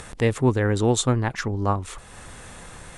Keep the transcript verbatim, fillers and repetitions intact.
Therefore there is also natural love.